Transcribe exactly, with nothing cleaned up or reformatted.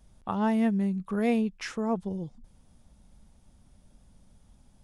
I am in great trouble.